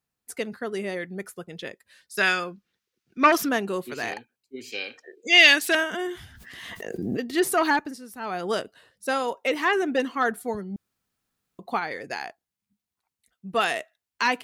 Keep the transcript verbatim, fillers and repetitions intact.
skin, curly haired, mixed looking chick. So most men go for Touché. that. Touché. Yeah, so uh, it just so happens this is how I look. So it hasn't been hard for me to acquire that. But I